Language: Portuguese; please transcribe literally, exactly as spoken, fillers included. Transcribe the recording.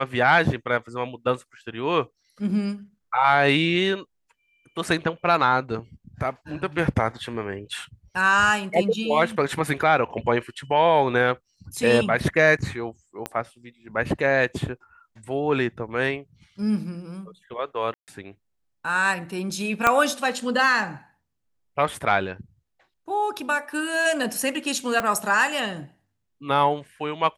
uma viagem pra fazer uma mudança pro exterior. Uhum. Aí tô sem tempo pra nada. Tá muito apertado ultimamente. Ah, Mas eu gosto, entendi. porque, tipo assim, claro, eu acompanho futebol, né? É, Sim. basquete, eu, eu faço vídeo de basquete, vôlei também. Uhum. Acho que eu adoro, sim. Ah, entendi. Pra onde tu vai te mudar? Pra Austrália. Pô, que bacana. Tu sempre quis te mudar pra Austrália? Não, foi uma